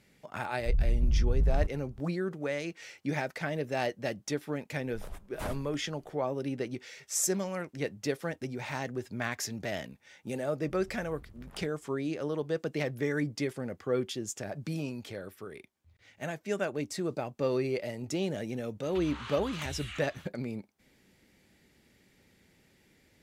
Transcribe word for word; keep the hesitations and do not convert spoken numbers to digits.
I, I enjoy that. In a weird way, you have kind of that that different kind of emotional quality that you, similar yet different, that you had with Max and Ben. You know, they both kind of were carefree a little bit, but they had very different approaches to being carefree. And I feel that way too about Bowie and Dana. You know, Bowie Bowie has a bet. I mean,